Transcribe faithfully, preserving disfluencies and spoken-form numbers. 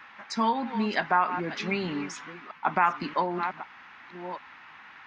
told me about your dreams, about the old